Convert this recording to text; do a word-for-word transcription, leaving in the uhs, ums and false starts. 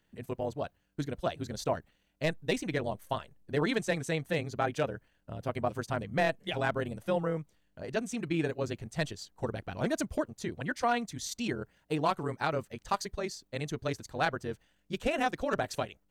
in football is what? Who's going to play? Who's going to start? And they seem to get along fine. They were even saying the same things about each other, uh, talking about the first time they met, yeah. collaborating in the film room. Uh, it doesn't seem to be that it was a contentious quarterback battle. I think that's important, too. When you're trying to steer a locker room out of a toxic place and into a place that's collaborative, you can't have the quarterbacks fighting.